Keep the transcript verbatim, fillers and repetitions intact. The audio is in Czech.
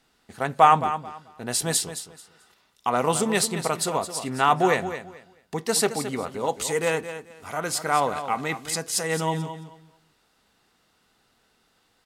Chraň Pánbu, to je nesmysl. Ale rozumně s tím pracovat, s tím nábojem. Pojďte se podívat, jo? Přijede Hradec Králové a my přece jenom